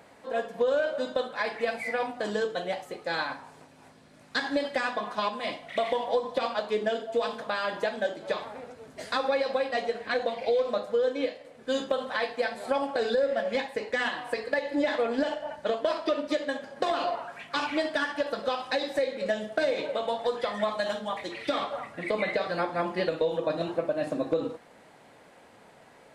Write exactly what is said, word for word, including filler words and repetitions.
Rồi vớ cứ bưng ai tiếng sông từ lơ bần nẹ xịt cả ăn miên ca bằng khóm này bà bông ôn trong ở kia nơi choan ba chẳng nơi thì chọn ao quay ao quay đại diện hai bông ôn mà vớ nè cứ bưng ai tiếng sông từ lơ bần nẹ xịt cả xịt đây nhẹ rồi lật rồi bóc chôn chết nâng toàn ăn miên ca kiếp tầng con ấy xây bị nâng tê bà bông ôn trong ngoan này nâng ngoan thì chọn tôi mà cho cho nó năm kia đồng bông rồi bà nhâm cái này sầm cưng